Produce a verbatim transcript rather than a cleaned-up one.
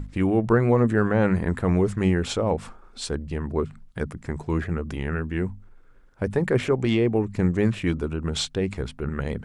"If you will bring one of your men and come with me yourself," said Gimblett at the conclusion of the interview, "I think I shall be able to convince you that a mistake has been made."